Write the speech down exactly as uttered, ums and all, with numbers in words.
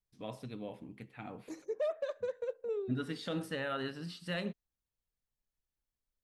ins Wasser geworfen und getauft. Und das ist schon sehr, das ist sehr